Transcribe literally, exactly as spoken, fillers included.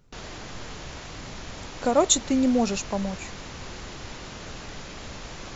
короче ты не можешь помочь